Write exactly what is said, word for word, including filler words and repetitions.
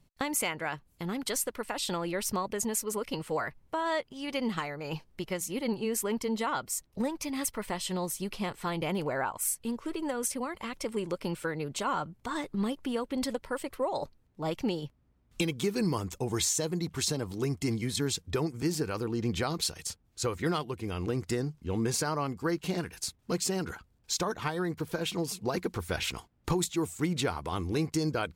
I'm Sandra, and I'm just the professional your small business was looking for. But you didn't hire me because you didn't use LinkedIn Jobs. LinkedIn has professionals you can't find anywhere else, including those who aren't actively looking for a new job, but might be open to the perfect role, like me. In a given month, over seventy percent of LinkedIn users don't visit other leading job sites. So if you're not looking on LinkedIn, you'll miss out on great candidates like Sandra. Start hiring professionals like a professional. Post your free job on linkedin dot